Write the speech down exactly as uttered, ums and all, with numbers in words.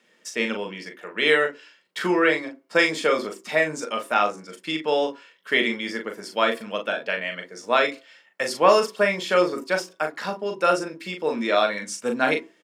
sustainable music career, touring, playing shows with tens of thousands of people, creating music with his wife and what that dynamic is like, as well as playing shows with just a couple dozen people in the audience the night